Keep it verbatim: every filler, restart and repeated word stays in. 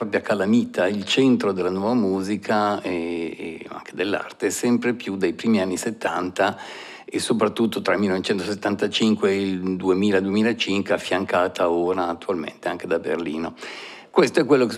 abbia calamita il centro della nuova musica e, e anche dell'arte sempre più dai primi anni settanta e soprattutto tra il millenovecentosettantacinque e il duemila duemilacinque, affiancata ora attualmente anche da Berlino. Questo è quello che